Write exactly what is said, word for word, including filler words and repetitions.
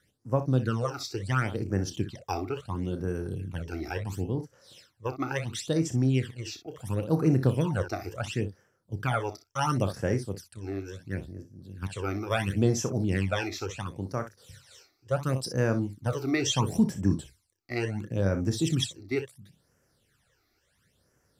wat me de laatste jaren, ik ben een stukje ouder dan, de, dan, dan jij bijvoorbeeld, wat me eigenlijk steeds meer is opgevallen, ook in de coronatijd, als je elkaar wat aandacht geeft, want toen ja, had je weinig mensen om je heen, weinig sociaal contact, dat dat, um, dat het de mensen zo goed doet. En um, dus het is, dit,